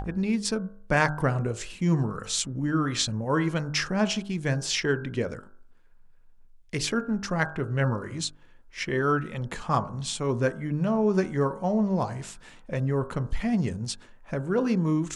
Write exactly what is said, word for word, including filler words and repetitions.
It needs a background of humorous, wearisome, or even tragic events shared together. A certain tract of memories shared in common so that you know that your own life and your companions have really moved